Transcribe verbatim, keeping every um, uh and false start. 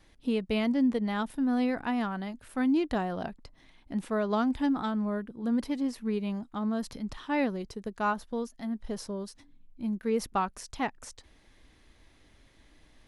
He abandoned the now familiar Ionic for a new dialect, and for a long time onward limited his reading almost entirely to the Gospels and Epistles in Griesbach's text.